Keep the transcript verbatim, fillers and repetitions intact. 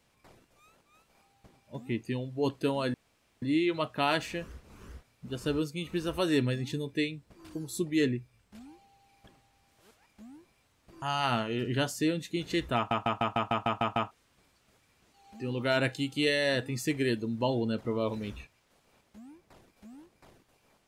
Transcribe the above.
Ok, tem um botão ali, uma caixa. Já sabemos o que a gente precisa fazer, mas a gente não tem como subir ali. Ah, eu já sei onde que a gente tá. Tem um lugar aqui que é... tem segredo, um baú, né, provavelmente.